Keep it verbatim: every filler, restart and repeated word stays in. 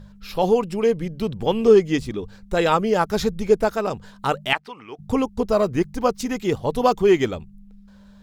শহর জুড়ে বিদ্যুৎ বন্ধ হয়ে গিয়েছিল, তাই আমি আকাশের দিকে তাকালাম আর এত লক্ষ লক্ষ তারা দেখতে পাচ্ছি দেখে হতবাক হয়ে গেলাম।